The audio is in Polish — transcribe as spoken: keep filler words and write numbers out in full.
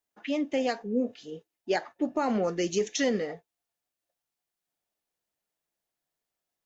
napięte jak łuki, jak pupa młodej dziewczyny.